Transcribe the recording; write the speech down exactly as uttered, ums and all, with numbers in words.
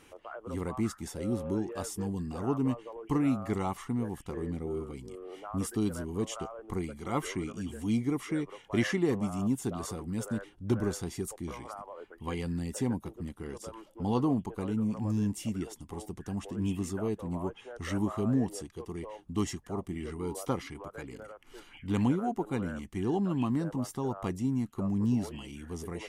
Европейский Союз был основан народами, проигравшими во Второй мировой войне. Не стоит забывать, что проигравшие и выигравшие решили объединиться для совместной добрососедской жизни. Военная тема, как мне кажется, молодому поколению неинтересна, просто потому что не вызывает у него живых эмоций, которые до сих пор переживают старшие поколения. Для моего поколения переломным моментом стало падение коммунизма и возвращение